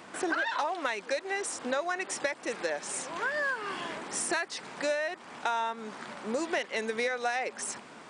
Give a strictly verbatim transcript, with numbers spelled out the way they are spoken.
Oh my goodness, no one expected this. Such good um, movement in the rear legs.